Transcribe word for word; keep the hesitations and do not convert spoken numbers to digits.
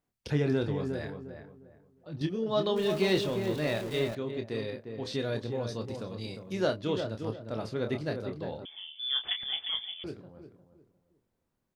対やりたいと思いますね。自分はノミニケーションのね影響を受けて教えられてものを育ってきたのに、いざ上司になったらそれができないとなると